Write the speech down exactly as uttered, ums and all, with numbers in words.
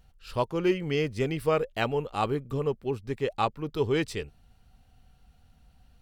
সকলেই মেয়ে জেনিফার এমন আবেগঘন পোস্ট দেখে আপ্লুত হয়েছেন